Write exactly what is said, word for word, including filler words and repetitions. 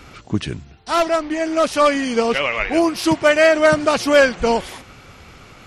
Escuchen. Abran bien los oídos. Un superhéroe anda suelto.